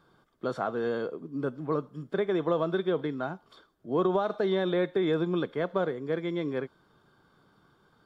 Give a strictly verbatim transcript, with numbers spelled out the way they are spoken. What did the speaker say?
plus அது இந்த இவ்வளோ திரைக்கதை இவ்வளோ வந்திருக்கு அப்படின்னா ஒரு வார்த்தை ஏன் லேட்டு எதுவும் இல்லை, கேட்பாரு எங்கே இருக்கீங்க, எங்கே இருக்கு